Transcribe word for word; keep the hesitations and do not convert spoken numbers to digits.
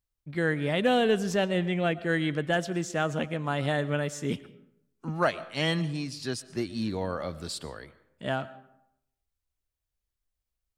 Gurgi. I know that doesn't sound anything like Gurgi, but that's what he sounds like in my head when I see him. Right, and he's just the Eeyore of the story. Yeah.